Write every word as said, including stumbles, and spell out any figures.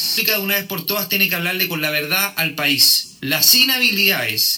de una vez por todas tiene que hablarle con la verdad al país. Las inhabilidades